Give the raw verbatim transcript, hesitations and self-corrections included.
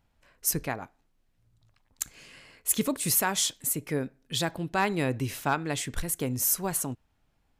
ce cas-là. Ce qu'il faut que tu saches, c'est que j'accompagne des femmes, là je suis presque à une soixantaine,